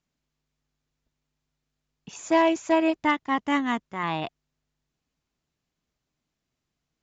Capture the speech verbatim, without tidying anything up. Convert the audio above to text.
被災された方々へ。